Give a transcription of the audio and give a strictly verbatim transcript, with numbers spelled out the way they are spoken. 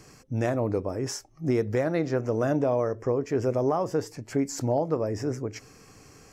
nano device. The advantage of the Landauer approach is it allows us to treat small devices, which